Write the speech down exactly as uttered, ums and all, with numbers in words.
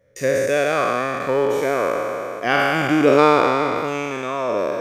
Test that out, hold out, and do the whole clean all that.